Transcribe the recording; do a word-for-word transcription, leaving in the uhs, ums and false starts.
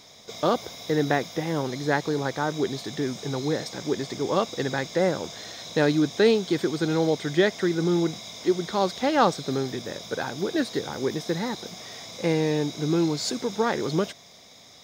up and then back down, exactly like I've witnessed it do in the west. I've witnessed it go up and then back down. Now you would think if it was in a normal trajectory, the moon would, it would cause chaos if the moon did that, but I witnessed it. I witnessed it happen. And the moon was super bright. It was much